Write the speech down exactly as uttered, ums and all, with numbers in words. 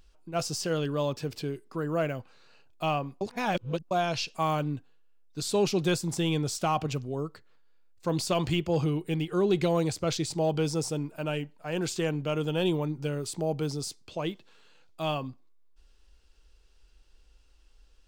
necessarily relative to Gray Rhino. Um, had a backlash on the social distancing and the stoppage of work from some people who in the early going, especially small business, and, and I, I understand better than anyone their small business plight. Um,